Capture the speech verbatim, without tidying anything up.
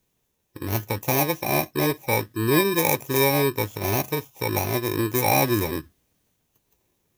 Nach der Tagesordnung folgt nun die Erklärung des Rates zur Lage in Georgien.